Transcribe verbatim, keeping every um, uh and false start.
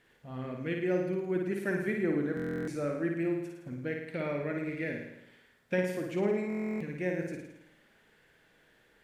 Uh, maybe I'll do a different video when everything's uh, rebuilt and back uh, running again. Thanks for joining. And again, that's it.